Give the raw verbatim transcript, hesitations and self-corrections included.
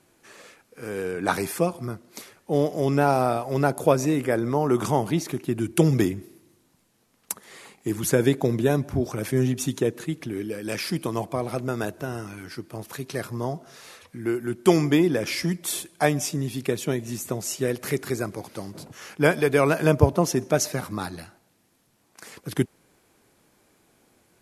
euh, la réforme, on, on, a, on a croisé également le grand risque qui est de tomber. Et vous savez combien pour la phénologie psychiatrique, le, la, la chute, on en reparlera demain matin, je pense très clairement, le, le tomber, la chute, a une signification existentielle très très importante. Là, d'ailleurs, l'important, c'est de ne pas se faire mal. Parce que